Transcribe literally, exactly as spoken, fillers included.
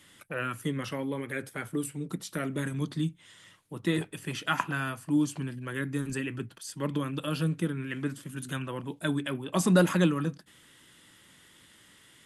آه، في ما شاء الله مجالات فيها فلوس وممكن تشتغل بيها ريموتلي وتقفش احلى فلوس من المجالات دي زي الامبيد. بس برضو ما اقدرش انكر ان الامبيد فيه فلوس جامده برضو قوي قوي، اصلا ده الحاجه اللي ولدت